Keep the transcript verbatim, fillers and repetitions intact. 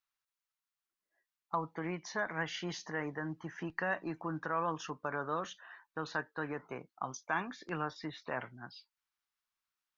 Autoritza, registra, identifica i controla els operadors del sector lleter, els tancs i les cisternes.